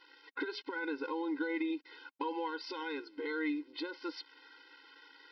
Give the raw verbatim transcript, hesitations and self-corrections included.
Chris Pratt as Owen Grady. Omar Sy as Barry. Justice